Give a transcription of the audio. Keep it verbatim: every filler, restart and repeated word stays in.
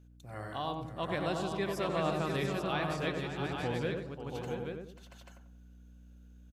All right. Um. Okay. Let's just give some uh, foundation. I am sick with COVID. With COVID.